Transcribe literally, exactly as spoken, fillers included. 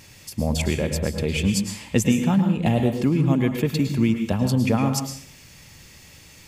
Wall Street expectations as the economy added three hundred fifty-three thousand jobs